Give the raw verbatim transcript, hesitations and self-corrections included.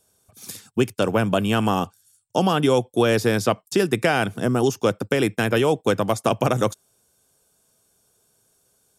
Victor Wembanyamaa omaan joukkueeseensa. Siltikään emme usko, että pelit näitä joukkueita vastaan paradoksaalisesti